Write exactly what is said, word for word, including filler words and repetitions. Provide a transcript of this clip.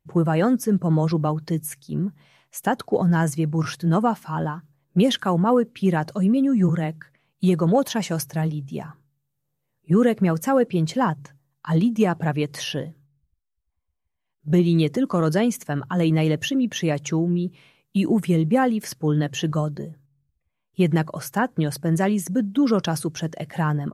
pływającym po Morzu Bałtyckim, statku o nazwie Bursztynowa Fala, mieszkał mały pirat o imieniu Jurek i jego młodsza siostra Lidia. Jurek miał całe pięć lat, a Lidia prawie trzy. Byli nie tylko rodzeństwem, ale i najlepszymi przyjaciółmi i uwielbiali wspólne przygody. Jednak ostatnio spędzali zbyt dużo czasu przed ekranem,